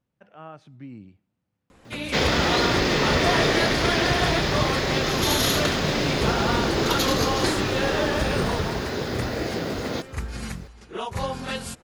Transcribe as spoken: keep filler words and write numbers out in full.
Let us be.